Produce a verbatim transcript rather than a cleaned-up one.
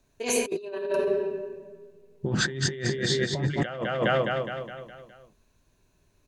Uf, sí, sí, sí, sí, es complicado, complicado, complicado.